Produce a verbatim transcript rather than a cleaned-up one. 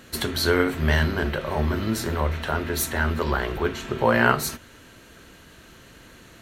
observe men and omens in order to understand the language, the boy asked.